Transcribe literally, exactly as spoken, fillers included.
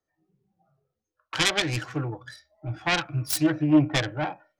قريب ad yekfu lweqt, lferq n tesnat-nni n terbaɛt